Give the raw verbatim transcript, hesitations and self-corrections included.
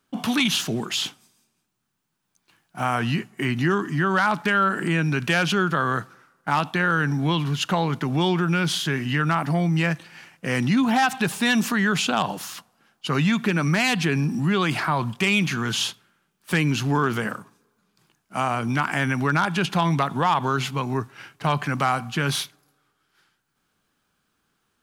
police force. Uh, you, you're, you're out there in the desert or out there in, let's call it the wilderness, uh, you're not home yet, and you have to fend for yourself. So you can imagine really how dangerous things were there. Uh, not, and we're not just talking about robbers, but we're talking about just